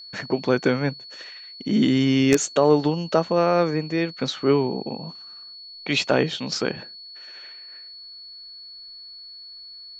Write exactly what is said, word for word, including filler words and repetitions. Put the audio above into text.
completamente. E esse tal aluno estava a vender, penso eu, cristais, não sei.